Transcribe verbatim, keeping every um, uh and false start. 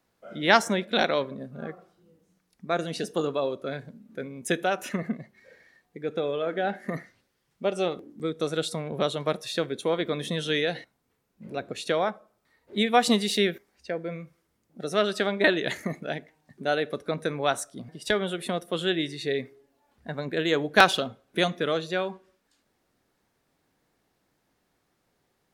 Jasno i klarownie. Tak? Bardzo mi się spodobało te, ten cytat tego teologa. Bardzo był to zresztą, uważam, wartościowy człowiek. On już nie żyje dla Kościoła. I właśnie dzisiaj chciałbym rozważyć Ewangelię. Tak? Dalej pod kątem łaski. I chciałbym, żebyśmy otworzyli dzisiaj Ewangelię Łukasza, piąty rozdział.